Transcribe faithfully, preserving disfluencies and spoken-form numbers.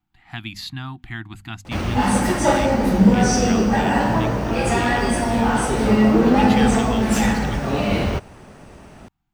Heavy snow paired with gusty winds